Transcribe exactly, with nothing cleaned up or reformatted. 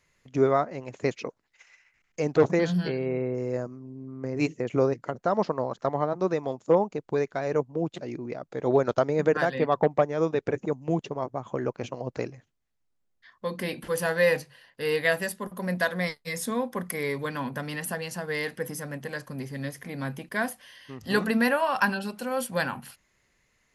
llueva en exceso. Entonces, uh-huh. eh, me dices, ¿lo descartamos o no? Estamos hablando de monzón, que puede caeros mucha lluvia, pero bueno, también es verdad vale. que va acompañado de precios mucho más bajos en lo que son hoteles. Ok, pues a ver, eh, gracias por comentarme eso, porque bueno, también está bien saber precisamente las condiciones climáticas. Uh-huh. Lo primero, a nosotros, bueno...